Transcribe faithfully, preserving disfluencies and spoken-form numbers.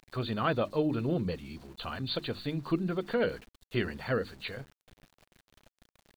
because in either olden or medieval times such a thing couldn't have occurred here in Herefordshire.